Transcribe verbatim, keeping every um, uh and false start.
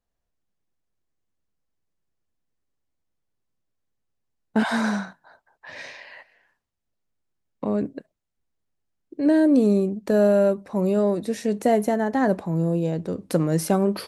哦，那你的朋友就是在加拿大的朋友也都怎么相处？